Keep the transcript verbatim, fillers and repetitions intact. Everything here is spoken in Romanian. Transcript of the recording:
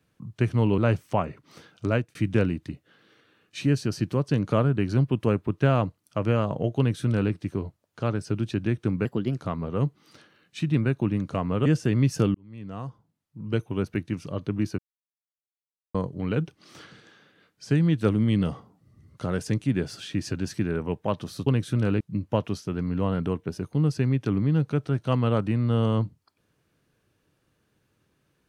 tehnologie Li-Fi, Light Fidelity. Și este o situație în care, de exemplu, tu ai putea avea o conexiune electrică care se duce direct în becul din cameră și din becul din cameră este emisă lumina, becul respectiv ar trebui să fie un L E D, se emite lumină care se închide și se deschide de vreo patru sute, conexiune electrică patru sute de milioane de ori pe secundă, se emite lumină către camera din